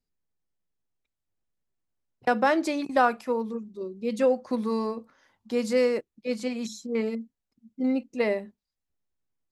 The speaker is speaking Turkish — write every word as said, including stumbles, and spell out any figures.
Ya bence illaki olurdu. Gece okulu, gece gece işi kesinlikle.